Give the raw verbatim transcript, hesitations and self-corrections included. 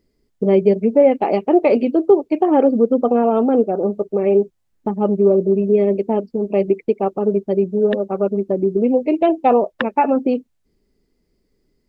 Belajar juga ya Kak ya kan kayak gitu tuh kita harus butuh pengalaman kan untuk main saham jual belinya kita harus memprediksi kapan bisa dijual kapan bisa dibeli mungkin kan kalau Kakak masih